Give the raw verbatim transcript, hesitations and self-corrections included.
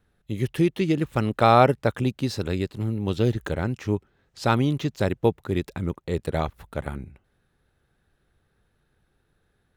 یُتھُے تہٕ ییٚلہِ فنکار تخلیقی صلٲحیتَن ہُنٛد مظٲہرٕ کران چھُ، سامعیٖن چھِ ژرِ پوٚپ کٔرِتھ امیُک اعتراف کران۔